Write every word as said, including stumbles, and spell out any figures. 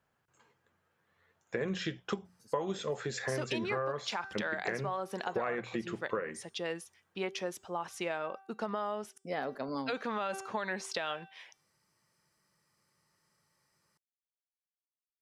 Then she took both of his hands so in, in your hers book chapter, and as well as in other articles you've written, pray. such as Beatriz Palacio, Ucamo's, yeah, Ucamo. Ucamo's Cornerstone,